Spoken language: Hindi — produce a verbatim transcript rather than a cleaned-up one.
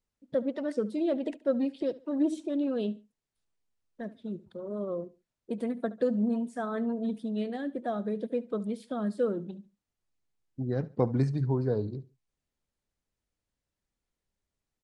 तभी तो मैं सोच रही हूँ अभी तक पब्लिक पब्लिश क्यों नहीं हुई। तभी तो इतने फट्टू इंसान लिखेंगे ना किताबें तो फिर पब्लिश कहाँ से होगी। यार पब्लिश भी हो जाएगी।